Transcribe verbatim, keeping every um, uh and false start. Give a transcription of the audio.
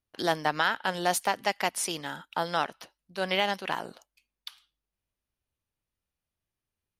l'endemà en l'estat de Katsina, al nord, d'on era natural.